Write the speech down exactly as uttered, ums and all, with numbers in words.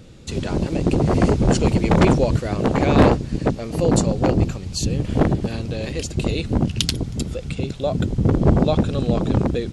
Too dynamic. I'm just going to give you a brief walk around the car, and full tour will be coming soon. And uh, here's the key, flip key, lock, lock and unlock and boot